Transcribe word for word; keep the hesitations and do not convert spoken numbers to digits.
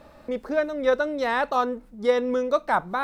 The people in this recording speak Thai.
มีเพื่อนต้องเยอะต้องแยะตอนเย็นมึงก็กลับบ้าน